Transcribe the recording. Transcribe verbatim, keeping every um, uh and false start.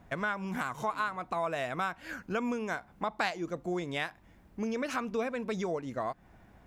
มากมึงหาข้ออ้างมาตอแหลมากแล้วมึงอ่ะมาแปะอยู่กับกูอย่างเงี้ยมึงยังไม่ทำตัวให้เป็นประโยชน์อีกเหรอ